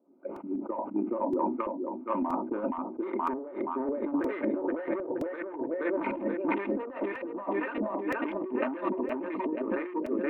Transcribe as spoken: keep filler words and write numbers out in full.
You got, you got, you got, you got, marker, marker, marker, marker, marker, marker,